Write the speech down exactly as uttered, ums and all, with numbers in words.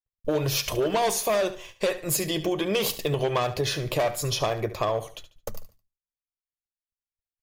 Ohne Stromausfall hätten sie die Bude nicht in romantischen Kerzenschein getaucht.